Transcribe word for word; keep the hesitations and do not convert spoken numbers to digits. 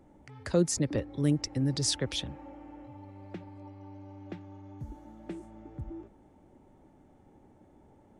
Code snippet linked in the description.